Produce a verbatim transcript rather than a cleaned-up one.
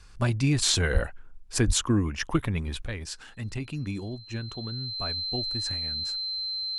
"My dear sir," said Scrooge, quickening his pace, and taking the old gentleman by both his hands,